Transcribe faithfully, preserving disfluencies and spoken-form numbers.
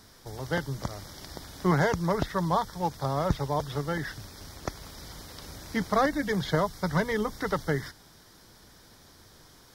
of Edinburgh, who had most remarkable powers of observation. He prided himself that when he looked at a patient,